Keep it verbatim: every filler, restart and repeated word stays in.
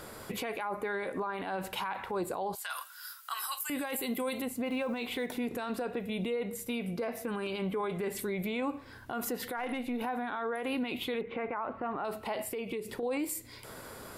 check out their line of cat toys also. Um, hopefully you guys enjoyed this video. Make sure to thumbs up if you did. Steve definitely enjoyed this review. Um, subscribe if you haven't already. Make sure to check out some of Pet Stage's toys.